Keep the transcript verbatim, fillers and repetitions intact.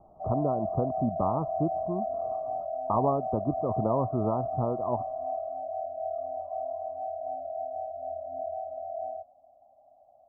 kann da in fancy Bars sitzen, aber da gibt es auch genau, was du sagst, halt auch